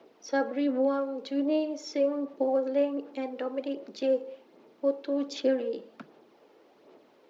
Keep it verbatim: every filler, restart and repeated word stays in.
Sabri Buang, Juni Singh Po Leng, and Dominic J. Puthucheary.